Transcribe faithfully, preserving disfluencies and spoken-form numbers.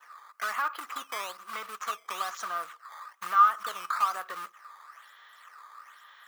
or how can people maybe take the lesson of not getting caught up in